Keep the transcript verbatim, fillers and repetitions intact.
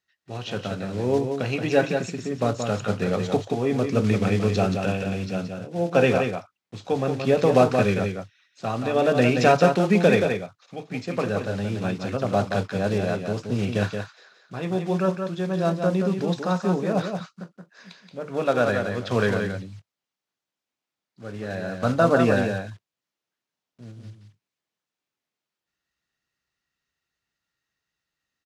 बहुत शैतान है, वो कहीं भी जाके किसी से भी बात स्टार्ट कर देगा, उसको कोई मतलब नहीं भाई वो जानता है, नहीं जानता है, वो करेगा। उसको मन किया तो बात करेगा। सामने वाला नहीं चाहता तो भी करेगा। वो पीछे पड़ जाता है, नहीं भाई चलो ना बात करते हैं, अरे यार दोस्त नहीं है क्या? भाई वो बोल रहा तुझे मैं जानता नहीं तो दोस्त कहाँ से हो गया? बट वो लगा रहेगा, वो छोड़ेगा नहीं। बढ़िया है यार, बंदा बढ़िया है। हुँ, हुँ।